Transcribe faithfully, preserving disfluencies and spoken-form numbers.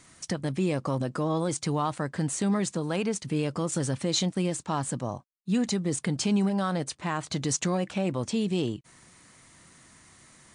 of the vehicle. The goal is to offer consumers the latest vehicles as efficiently as possible. YouTube is continuing on its path to destroy cable T V.